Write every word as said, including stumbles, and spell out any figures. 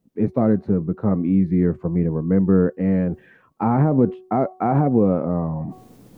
it started to become easier for me to remember. And I have a I, I have a um